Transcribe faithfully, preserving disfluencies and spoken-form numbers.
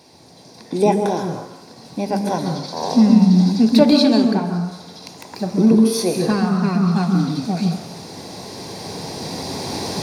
लेका मेरा काम ट्रेडिशनल काम मतलब लुक से हाँ हाँ हाँ